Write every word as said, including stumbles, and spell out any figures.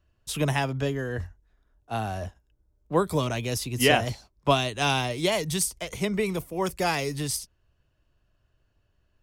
was going to have a bigger uh, workload, I guess you could yes. say. But, uh, yeah, just him being the fourth guy, it just